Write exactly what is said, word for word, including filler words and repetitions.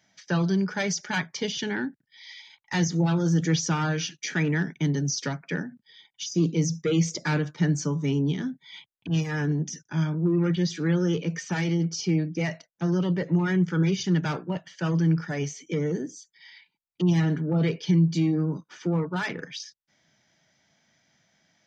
Feldenkrais practitioner, as well as a dressage trainer and instructor. She is based out of Pennsylvania, and uh, we were just really excited to get a little bit more information about what Feldenkrais is and what it can do for riders.